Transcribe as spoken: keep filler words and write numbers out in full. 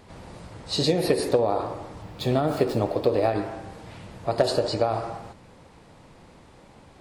四旬節とは受難節のことであり、私たちが